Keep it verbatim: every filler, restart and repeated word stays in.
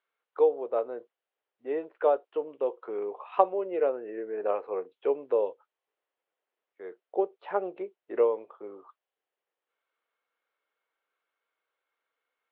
그거보다는 얘가 좀 더 그 하모니라는 이름이라서 그런지 좀 더 그 꽃향기 이런 그